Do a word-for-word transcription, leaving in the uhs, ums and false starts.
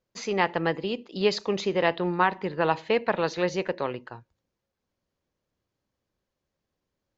Assassinat a Madrid i és considerat un màrtir de la fe per l'Església catòlica.